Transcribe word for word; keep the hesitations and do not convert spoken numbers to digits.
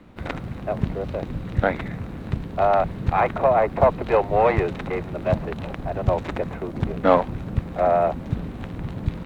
That was terrific. Thank you. Uh, I, call, I talked to Bill Moyers, gave him the message. I don't know if he got through to you. No. Uh,